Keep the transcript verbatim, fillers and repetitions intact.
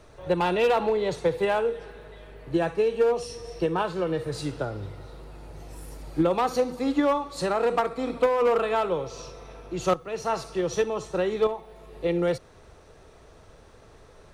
De manera muy especial de aquellos que más lo necesitan. Lo más sencillo será repartir todos los regalos y sorpresas que os hemos traído en nuestra